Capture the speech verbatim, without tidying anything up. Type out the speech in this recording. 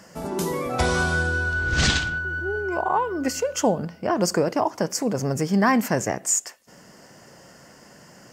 Ja, ein bisschen schon. Ja, das gehört ja auch dazu, dass man sich hineinversetzt.